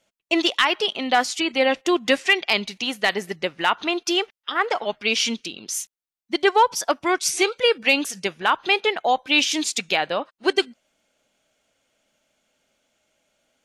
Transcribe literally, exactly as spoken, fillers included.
In the I T industry, there are two different entities, that is the development team and the operation teams. The DevOps approach simply brings development and operations together with the